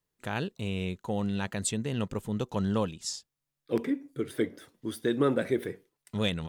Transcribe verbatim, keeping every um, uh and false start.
Cal, eh, con la canción de En lo profundo con Lolis. Ok, perfecto. Usted manda, jefe. Bueno,